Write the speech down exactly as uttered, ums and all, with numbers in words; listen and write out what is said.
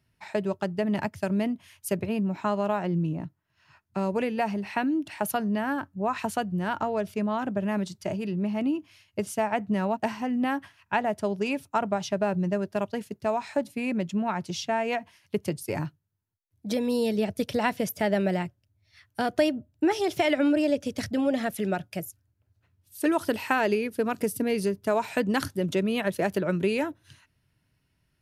وقدمنا أكثر من سبعين محاضرة علمية. آه ولله الحمد حصلنا وحصدنا أول ثمار برنامج التأهيل المهني، إذ ساعدنا وأهلنا على توظيف أربع شباب من ذوي اضطراب طيف التوحد في مجموعة الشايع للتجزئة. جميل، يعطيك العافية أستاذة ملاك. آه طيب، ما هي الفئة العمرية التي تخدمونها في المركز؟ في الوقت الحالي في مركز تميز التوحد نخدم جميع الفئات العمرية،